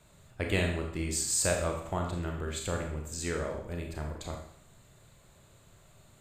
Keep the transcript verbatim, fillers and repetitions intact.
Again, with these set of quantum numbers starting with zero anytime we're talking